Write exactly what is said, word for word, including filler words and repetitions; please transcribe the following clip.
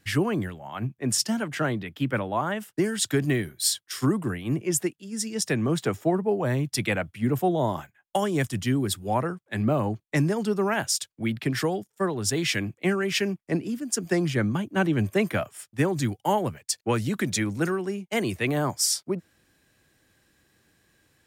enjoying your lawn instead of trying to keep it alive? There's good news. TruGreen is the easiest and most affordable way to get a beautiful lawn. All you have to do is water and mow, and they'll do the rest. Weed control, fertilization, aeration, and even some things you might not even think of. They'll do all of it, while you can do literally anything else. With